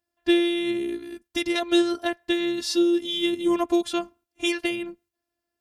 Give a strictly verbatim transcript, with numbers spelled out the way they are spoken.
det, det der med at uh, sidde i, i underbukser hele dagen.